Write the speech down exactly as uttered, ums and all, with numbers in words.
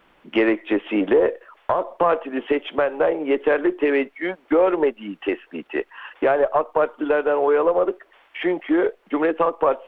gerekçesiyle AK Partili seçmenden yeterli teveccüh görmediği tespiti. Yani AK Partililerden oy alamadık çünkü Cumhuriyet Halk Partisi